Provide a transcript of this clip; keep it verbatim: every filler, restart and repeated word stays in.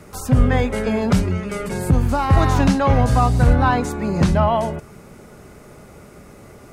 To make ends meet, survive. What you know about the lights being off?